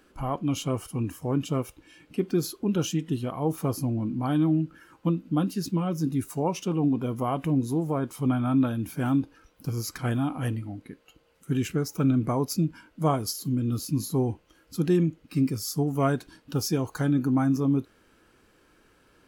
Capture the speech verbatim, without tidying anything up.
Partnerschaft und Freundschaft gibt es unterschiedliche Auffassungen und Meinungen und manches Mal sind die Vorstellungen und Erwartungen so weit voneinander entfernt, dass es keine Einigung gibt. Für die Schwestern in Bautzen war es zumindest so. Zudem ging es so weit, dass sie auch keine gemeinsame